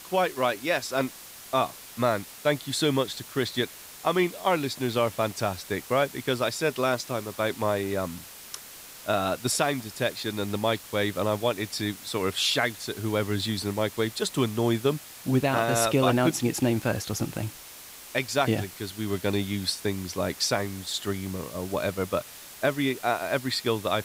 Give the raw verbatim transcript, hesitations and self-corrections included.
Quite right, yes, and... Ah, man, thank you so much to Christian. I mean, our listeners are fantastic, right? Because I said last time about my... um. Uh, the sound detection and the microwave, and I wanted to sort of shout at whoever is using the microwave just to annoy them. Without uh, the skill announcing its name first or something. Exactly, because yeah. we were going to use things like SoundStream or, or whatever, but every uh, every skill that I